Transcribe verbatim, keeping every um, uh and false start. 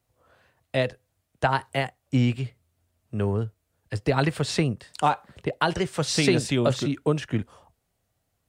at der er ikke noget. Altså, det er aldrig for sent. Nej. Det er aldrig for sent, sent at sige undskyld. at sige undskyld.